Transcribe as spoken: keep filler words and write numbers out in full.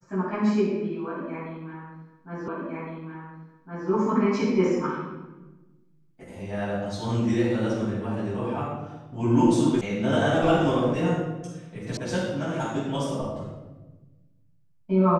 بس ما كانش بيو يعني ما ما ظ- يعني ما ما الظروف ما كانتش بتسمح. هي اسوان دي رحله لازم أن الواحد يروحها. والاقصر بت... ان انا انا بعد ما رحتها اكتشفت ان انا حبيت مصر اكتر. ايوه،